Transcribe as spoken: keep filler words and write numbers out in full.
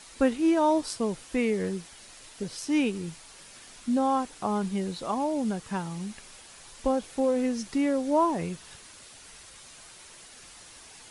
but he also feared the sea, not on his own account, but for his dear wife.